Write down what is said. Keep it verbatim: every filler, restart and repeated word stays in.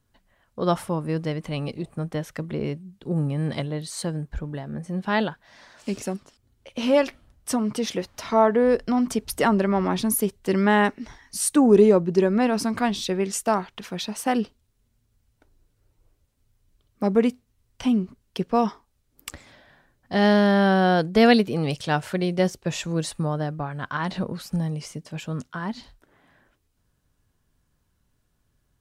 Og da får vi jo det vi trenger uten at det skal bli ungen eller søvnproblemen sin feil, da. Ikke sant? Helt sånn til slutt, har du noen tips til andre mammaer som sitter med store jobbdrømmer og som kanskje vil starte for seg selv? Hva bør de tenke på? Uh, det var litt innviklet, fordi det spørs hvor små det barnet er, og hvordan den livssituasjonen er.